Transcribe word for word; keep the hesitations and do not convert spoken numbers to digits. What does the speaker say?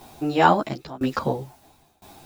Yao and Tommy Koh.